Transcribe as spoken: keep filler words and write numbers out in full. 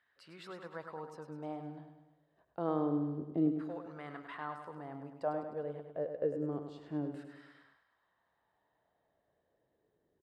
It's usually the records of men, um, and important men and powerful men. We don't really have, uh, as much have